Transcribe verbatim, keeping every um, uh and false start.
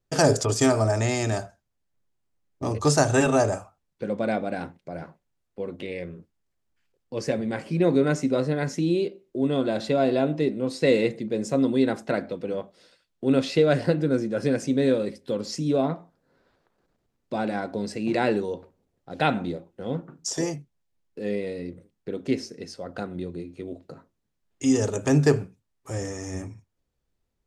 Deja de extorsionar con la nena. No, Eh, cosas re raras. Pero pará, pará, pará. Porque, o sea, me imagino que una situación así uno la lleva adelante, no sé, eh, estoy pensando muy en abstracto, pero uno lleva adelante una situación así medio extorsiva para conseguir algo a cambio, ¿no? Sí. Eh, pero ¿qué es eso a cambio que, que busca? Y de repente, eh,